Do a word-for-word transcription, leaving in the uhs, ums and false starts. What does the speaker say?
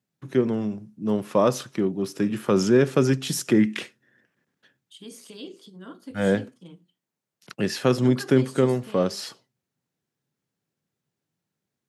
que eu não, não faço, que eu gostei de fazer, é fazer cheesecake. Cheesecake? Nossa, que É. chique. Esse faz muito Nunca tempo fiz que eu não cheesecake. faço.